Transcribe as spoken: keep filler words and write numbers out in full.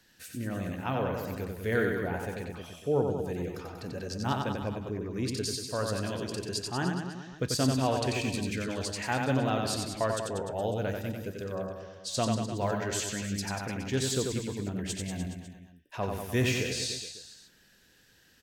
nearly an hour, I think, of very graphic and horrible video content that has not been publicly released, as far as I know, at least at this time. But some politicians and journalists have been allowed to see parts or all of it. I think that there are some larger screens happening just so people can understand how vicious